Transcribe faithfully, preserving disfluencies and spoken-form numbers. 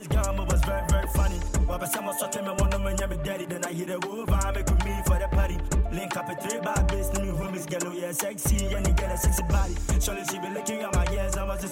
This gamble was very, very funny. But by some sort of me one of my daddy, then I hear the woo vibe make with me for the party. Link up a three bad business, new homies, girl, yeah, sexy, and you get a sexy body. Surely she be looking at my ears, I was